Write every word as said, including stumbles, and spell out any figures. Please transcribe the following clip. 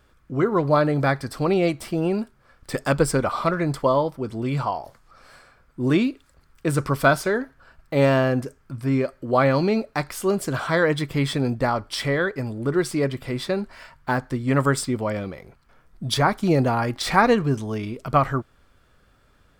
We're rewinding back to twenty eighteen to episode one hundred twelve with Lee Hall. Lee is a professor and the Wyoming Excellence in Higher Education Endowed Chair in Literacy Education at the University of Wyoming. Jackie and I chatted with Lee about her